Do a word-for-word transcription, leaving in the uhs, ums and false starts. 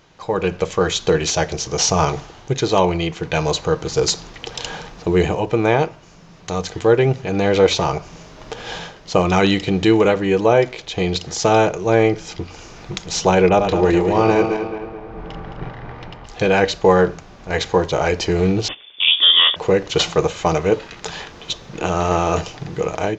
recorded the first thirty seconds of the song, which is all we need for demos purposes. So we open that, now it's converting, and there's our song. So now you can do whatever you like, change the side length, slide it up to where you want it, hit export, export to iTunes, quick just for the fun of it. Just uh, go to iTunes.